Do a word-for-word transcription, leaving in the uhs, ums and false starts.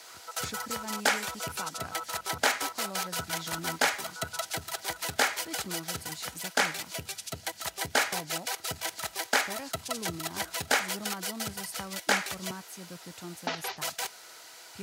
Przykrywa niewielki kwadrat o kolorze zbliżonym do tła. Być może coś zakrywa. Obok, w czterech kolumnach zgromadzone zostały informacje dotyczące wystawy.